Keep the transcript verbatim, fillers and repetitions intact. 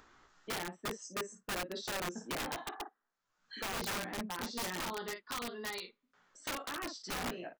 Yes, this this the the show's yeah. Gone and Ash, yeah. Call it a, call it a night. So Ash, tell me,